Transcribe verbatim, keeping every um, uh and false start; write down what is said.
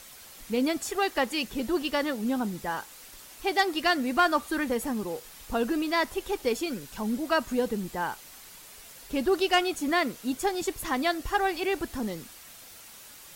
내년 칠월까지 계도 기간을 운영합니다. 해당 기간 위반 업소를 대상으로 벌금이나 티켓 대신 경고가 부여됩니다. 계도 기간이 지난 이천이십사 년 팔월 일일부터는